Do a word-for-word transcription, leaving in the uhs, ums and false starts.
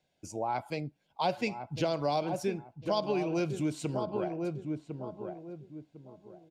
is laughing. I think laughing. John Robinson think probably John lives Robinson with some regret. Lives with some regret. Lives with some regret.